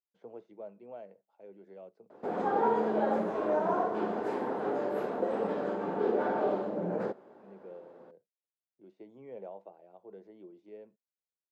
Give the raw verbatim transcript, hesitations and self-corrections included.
生活习惯，另外还有就是要增。那个有些音乐疗法呀，或者是有一些